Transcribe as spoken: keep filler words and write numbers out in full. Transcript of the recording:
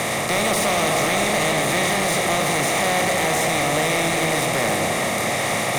Daniel saw a dream and visions of his head as he lay in his bed.